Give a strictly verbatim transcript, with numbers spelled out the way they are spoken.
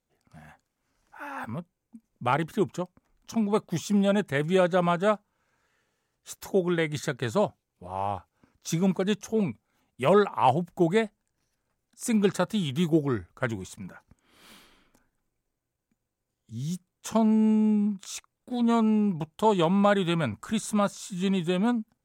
네. 아, 뭐 말이 필요 없죠. 천구백구십 년에 데뷔하자마자 히트곡을 내기 시작해서 와, 지금까지 총 열아홉 곡의 싱글 차트 일 위 곡을 가지고 있습니다. 이천십구 년부터 연말이 되면, 크리스마스 시즌이 되면